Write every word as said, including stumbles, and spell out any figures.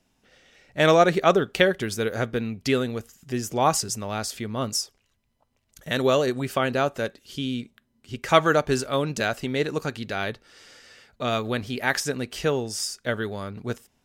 And a lot of other characters that have been dealing with these losses in the last few months. And well, it, we find out that he he covered up his own death. He made it look like he died uh, when he accidentally kills everyone with